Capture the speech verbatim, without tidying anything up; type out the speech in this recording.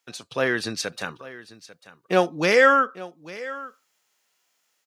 of players in September. Players in September. You know, where, you know, where